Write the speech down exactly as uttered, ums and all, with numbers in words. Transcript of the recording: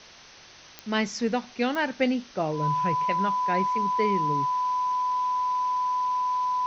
Mae swyddogion arbenigol yn rhoi cefnogaeth i'w deulu.